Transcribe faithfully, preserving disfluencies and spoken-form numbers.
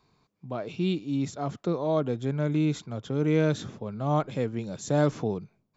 but he is after all the journalist notorious for not having a cell phone